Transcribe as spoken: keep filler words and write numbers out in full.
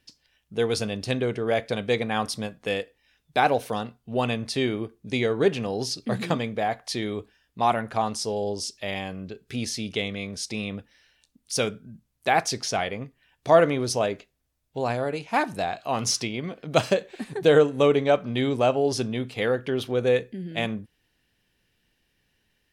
There was a Nintendo Direct and a big announcement that Battlefront one and two, the originals, are mm-hmm. coming back to modern consoles and P C gaming, Steam. So that's exciting. Part of me was like, well, I already have that on Steam, but they're loading up new levels and new characters with it. Mm-hmm. And